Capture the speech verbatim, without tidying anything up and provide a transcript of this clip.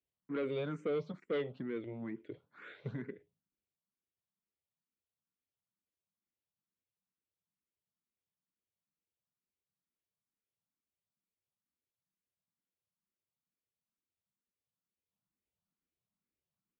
Brasileiro só ouço funk mesmo, muito.